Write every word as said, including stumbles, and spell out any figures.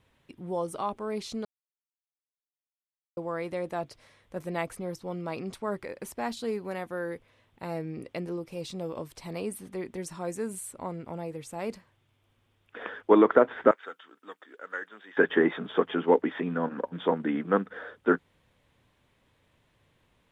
was operational. I worry there that, that the next nearest one mightn't work, especially whenever um, in the location of, of Tennies, there, there's houses on, on either side. Well, look, that's that's it. Look, emergency situations such as what we've seen on, on Sunday evening, they're